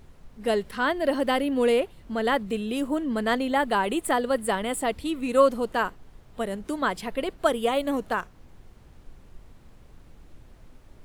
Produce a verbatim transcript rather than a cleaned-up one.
गलथान रहदारीमुळे मला दिल्लीहून मनालीला गाडी चालवत जाण्यासाठी विरोध होता, परंतु माझ्याकडे पर्याय नव्हता.